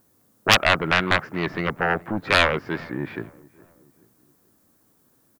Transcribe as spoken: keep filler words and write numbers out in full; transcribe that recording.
What are the landmarks near Singapore Pu Chao Association?